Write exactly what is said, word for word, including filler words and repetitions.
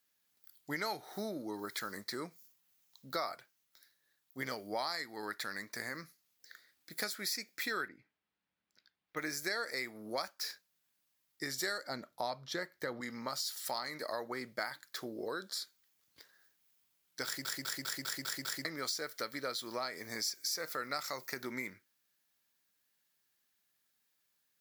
We know who we're returning to, God. We know why we're returning to Him, because we seek purity. But is there a what? Is there an object that we must find our way back towards? The Chaim Yosef David Azulai in his Sefer Nachal Kedumim